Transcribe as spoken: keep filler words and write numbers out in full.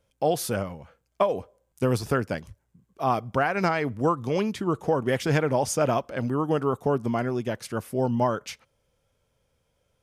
Also, oh, there was a third thing. Uh, Brad and I were going to record. We actually had it all set up, and we were going to record the Minor League Extra for March.